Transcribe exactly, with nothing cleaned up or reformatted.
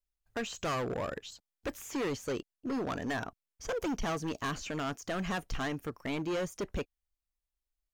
or Star Wars? But seriously, we want to know. Something tells me astronauts don't have time for grandiose depictions